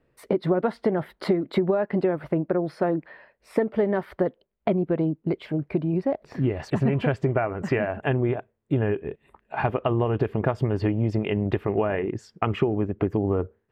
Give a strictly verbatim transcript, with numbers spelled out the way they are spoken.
it's robust enough to, to work and do everything, but also simple enough that anybody literally could use it. Yes, it's an interesting balance, yeah. And we, you know, have a lot of different customers who are using it in different ways. I'm sure with with all the